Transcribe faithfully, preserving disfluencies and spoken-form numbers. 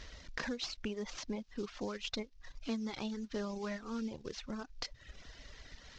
Cursed be the smith who forged it, and the anvil whereon it was wrought.